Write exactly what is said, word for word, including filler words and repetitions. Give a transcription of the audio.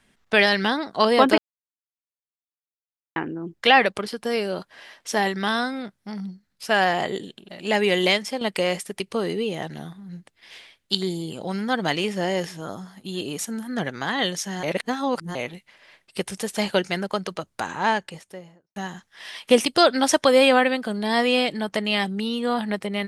Pero el man odia todo. Ponte caminando. Claro, por eso te digo. O sea, el man, mm, o sea, l- la violencia en la que este tipo vivía, ¿no? Y uno normaliza eso. Y eso no es normal. O sea, verga o mujer, que tú te estés golpeando con tu papá, que estés, o sea, que el tipo no se podía llevar bien con nadie, no tenía amigos, no tenía